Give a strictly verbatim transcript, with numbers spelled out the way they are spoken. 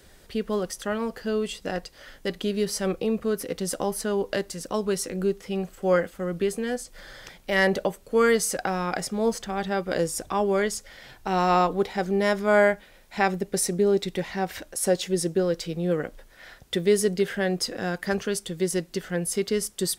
people, external coach that that give you some inputs. It is also it is always a good thing for for a business. And of course, uh, a small startup as ours uh, would have never have the possibility to have such visibility in Europe, to visit different uh, countries, to visit different cities, to